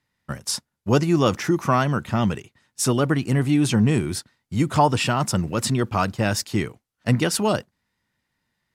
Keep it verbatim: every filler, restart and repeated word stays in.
Whether you love true crime or comedy, celebrity interviews or news, you call the shots on what's in your podcast queue. And guess what?